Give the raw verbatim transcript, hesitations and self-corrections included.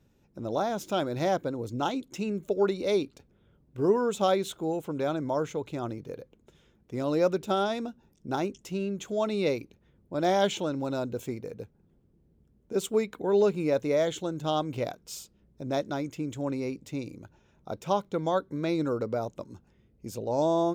And the last time it happened was nineteen forty-eight. Brewers High School from down in Marshall County did it. The only other time, nineteen twenty-eight, when Ashland went undefeated. This week, we're looking at the Ashland Tomcats and that nineteen twenty-eight team. I talked to Mark Maynard about them. He's a long